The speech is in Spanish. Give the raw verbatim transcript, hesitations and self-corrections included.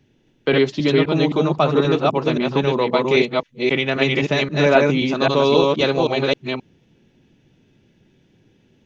Pero yo estoy viendo como que unos patrones de comportamiento en Europa que genuinamente están relativizando todo y al momento